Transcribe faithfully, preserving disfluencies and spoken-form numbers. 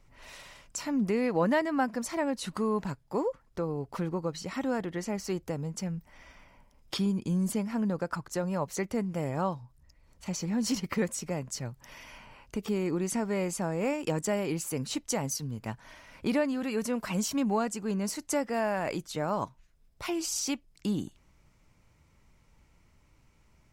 참 늘 원하는 만큼 사랑을 주고받고 또 굴곡 없이 하루하루를 살 수 있다면 참 긴 인생 항로가 걱정이 없을 텐데요. 사실 현실이 그렇지가 않죠. 특히 우리 사회에서의 여자의 일생 쉽지 않습니다. 이런 이유로 요즘 관심이 모아지고 있는 숫자가 있죠. 팔십이.